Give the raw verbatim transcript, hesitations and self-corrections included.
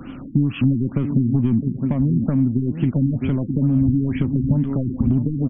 Już może też budynków. Pamiętam, gdzie kilkanaście lat temu mówiło się o początkach budowy